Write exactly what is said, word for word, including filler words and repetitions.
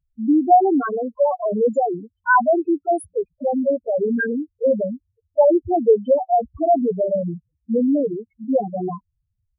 ବିବରମାନଙ୍କ ଅନୁଯାୟୀ ଆବଣ୍ଟିତ ସ୍ପେକ୍ଟ୍ରମର ପରିମାଣ ଏବଂ ପଇଠ ଯୋଗ୍ୟ ଅର୍ଥର ବିବରଣୀ ନିମ୍ନରେ ଦିଆଗଲା।